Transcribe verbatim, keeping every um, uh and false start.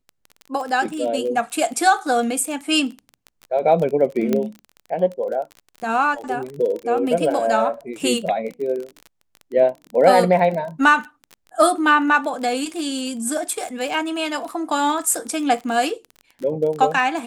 Bộ đó thì mình luôn. Đọc truyện trước rồi mới xem phim. Có có mình cũng đọc truyện ừ. luôn. Khá thích bộ đó. Đó, bộ đó. Bộ đó mình thích bộ đó. Thì thoại ngày xưa luôn. Yeah. Bộ đó ừ. anime hay mà. Mà ừ mà mà bộ đấy thì giữa truyện với anime nó cũng không có sự chênh lệch mấy. Đúng đúng. Có đúng. Cái là